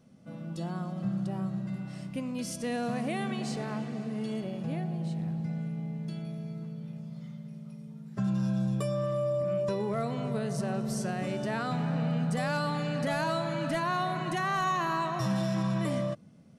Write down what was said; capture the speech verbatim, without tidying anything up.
Down, down, can you still hear me shout? Hear me shout? And the world was upside down, down, down, down, down.